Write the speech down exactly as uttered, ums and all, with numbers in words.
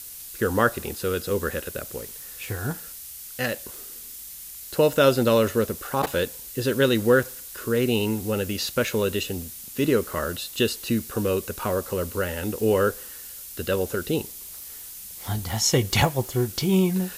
pure marketing, so it's overhead at that point. Sure. At twelve thousand dollars worth of profit, is it really worth creating one of these special edition video cards just to promote the PowerColor brand or the Devil thirteen? Well, it does say Devil thirteen.